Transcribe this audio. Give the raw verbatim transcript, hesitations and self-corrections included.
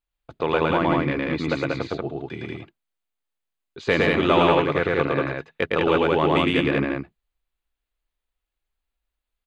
Et ole maininneet, mistä tässä puhuttiin. Sen kyllä olemme kertoneet, että lue tuon viidennen.